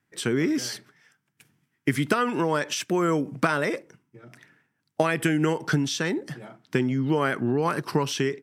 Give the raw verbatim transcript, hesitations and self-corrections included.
to is, okay. if you don't write spoil ballot, yeah. I do not consent, yeah. then you write right across it,